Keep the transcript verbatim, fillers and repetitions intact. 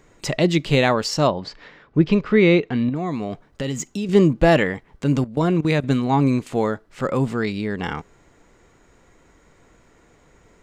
To educate ourselves, we can create a normal that is even better than the one we have been longing for for over a year now.